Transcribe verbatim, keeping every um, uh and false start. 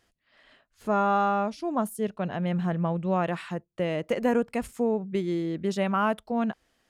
فشو مصيركن أمام هالموضوع؟ رح ت- تقدروا تكفّوا ب- بجامعاتكن؟